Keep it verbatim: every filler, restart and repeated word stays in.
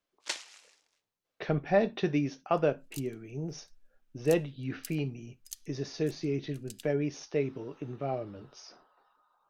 Compared to these other purines, Z. euphemii is associated with very stable environments.